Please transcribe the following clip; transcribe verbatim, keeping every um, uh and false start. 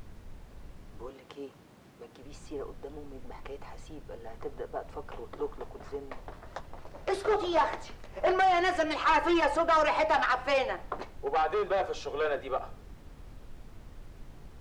بقول لك ايه، ما تجيبيش سيره قدام امك بحكايه حسيب اللي هتبدا بقى تفكر وتلوكلك وتزن. اسكتي يا اختي، الميه نازله من الحنفيه سودا وريحتها معفنه. وبعدين بقى في الشغلانه دي بقى